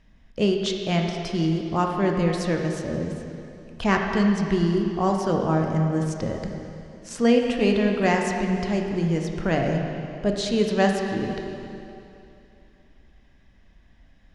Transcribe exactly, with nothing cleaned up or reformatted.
H and T offer their services. Captains B also are enlisted. Slave trader grasping tightly his prey, but she is rescued.